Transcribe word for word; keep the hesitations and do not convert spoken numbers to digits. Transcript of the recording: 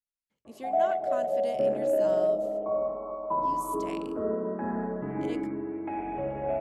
If you're not confident in yourself, you stay. And it